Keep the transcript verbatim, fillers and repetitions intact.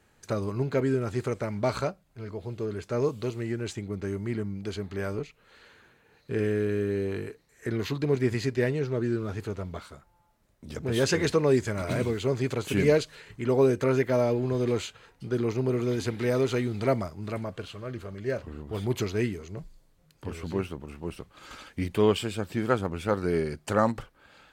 Estado. Nunca ha habido una cifra tan baja en el conjunto del Estado, dos millones cincuenta y un mil desempleados. Eh, en los últimos diecisiete años no ha habido una cifra tan baja. Ya, pues, bueno, ya sé que esto no dice nada, ¿eh? Porque son cifras frías, sí. Y luego detrás de cada uno de los de los números de desempleados hay un drama, un drama personal y familiar, o en muchos de ellos, ¿no? Por Pero supuesto, sí. por supuesto. Y todas esas cifras, a pesar de Trump